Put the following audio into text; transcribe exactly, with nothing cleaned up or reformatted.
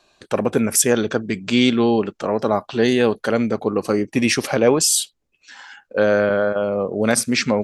الاضطرابات النفسية اللي كانت بتجيله، الاضطرابات العقلية والكلام ده كله، فبيبتدي يشوف هلاوس، آه وناس مش